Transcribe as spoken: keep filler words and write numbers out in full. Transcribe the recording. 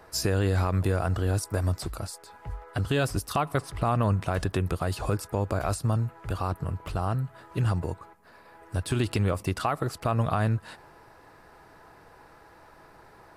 Serie haben wir Andreas Wemmer zu Gast. Andreas ist Tragwerksplaner und leitet den Bereich Holzbau bei Assmann, Beraten und Plan in Hamburg. Natürlich gehen wir auf die Tragwerksplanung ein.